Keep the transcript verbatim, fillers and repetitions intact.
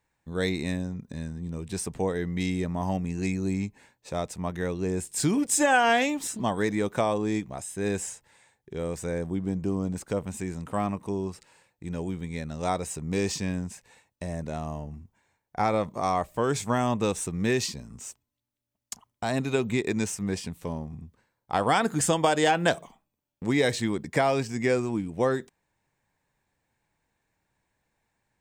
rating, and, you know, just supporting me and my homie Lily. Shout out to my girl Liz two times, my radio colleague, my sis. You know what I'm saying? We've been doing this Cuffing Season Chronicles. You know, we've been getting a lot of submissions. And um, out of our first round of submissions, I ended up getting this submission from, ironically, somebody I know. We actually went to college together. We worked.